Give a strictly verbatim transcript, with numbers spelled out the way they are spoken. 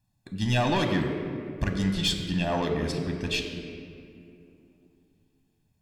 генеалогию, про генетическую генеалогию, если быть точнее.